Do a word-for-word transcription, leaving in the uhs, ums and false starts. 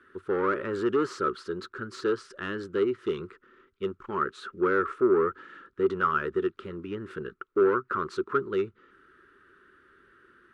For as it is substance consists, as they think, in parts, wherefore they deny that it can be infinite, or, consequently,